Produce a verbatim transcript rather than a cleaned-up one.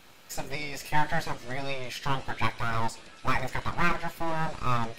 of these characters have really strong projectiles. Lightning's got the Ravager form, um,